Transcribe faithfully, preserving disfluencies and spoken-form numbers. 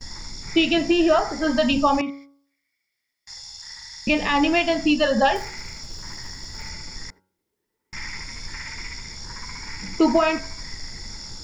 So you can see here, this is the deformation. You can animate and see the result. two point